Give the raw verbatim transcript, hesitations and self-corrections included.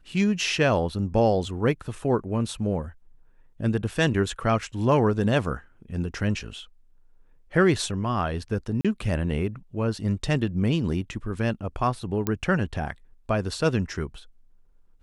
Huge shells and balls raked the fort once more, and the defenders crouched lower than ever in the trenches. Harry surmised that the new cannonade was intended mainly to prevent a possible return attack by the Southern troops.